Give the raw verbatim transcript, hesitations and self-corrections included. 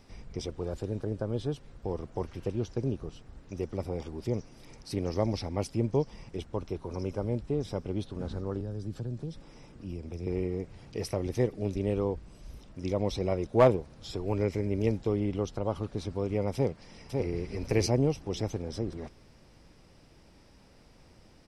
que se puede hacer en treinta meses por, por criterios técnicos de plazo de ejecución. Si nos vamos a más tiempo es porque económicamente se ha previsto unas anualidades diferentes y en vez de establecer un dinero, digamos, el adecuado según el rendimiento y los trabajos que se podrían hacer eh, en tres años, pues se hacen en seis.